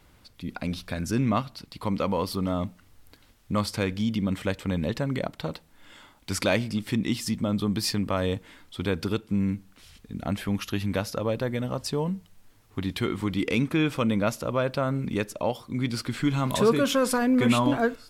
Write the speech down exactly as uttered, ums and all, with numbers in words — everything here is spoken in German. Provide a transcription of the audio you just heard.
die eigentlich keinen Sinn macht. Die kommt aber aus so einer Nostalgie, die man vielleicht von den Eltern geerbt hat. Das Gleiche, finde ich, sieht man so ein bisschen bei so der dritten, in Anführungsstrichen, Gastarbeitergeneration, wo die, wo die Enkel von den Gastarbeitern jetzt auch irgendwie das Gefühl haben, türkischer sein genau, möchten als